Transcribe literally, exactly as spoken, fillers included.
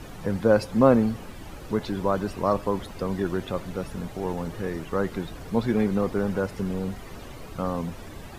invest money, which is why just a lot of folks don't get rich off investing in four oh one Ks, right? Because most people don't even know what they're investing in. Um,